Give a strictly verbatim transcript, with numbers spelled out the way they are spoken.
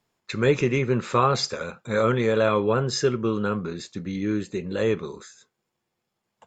To make it even faster, I only allow one-syllable numbers to be used in labels.